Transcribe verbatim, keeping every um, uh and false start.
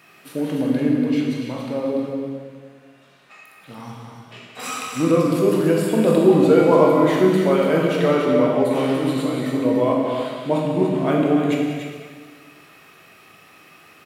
Foto mal nehmen, was ich jetzt gemacht habe. Ja. Nur das ein Foto jetzt von der Drohne selber, also ich finde es bei Ehrlichkeit und bei Ausnahme ist es eigentlich wunderbar. Macht einen guten Eindruck.